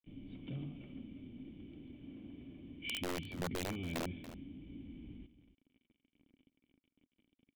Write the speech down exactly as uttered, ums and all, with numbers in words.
Stop. She's gone.